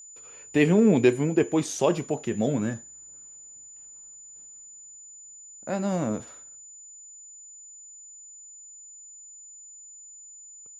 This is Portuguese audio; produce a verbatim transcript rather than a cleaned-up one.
Teve um, teve um depois só de Pokémon, né? É, não.